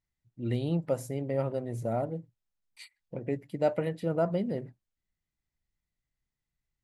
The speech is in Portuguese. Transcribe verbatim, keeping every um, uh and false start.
limpa, assim, bem organizada. Eu acredito que dá pra gente andar bem nele.